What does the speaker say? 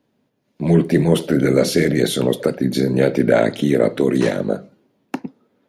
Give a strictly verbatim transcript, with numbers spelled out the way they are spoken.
Molti mostri della serie sono stati disegnati da Akira Toriyama.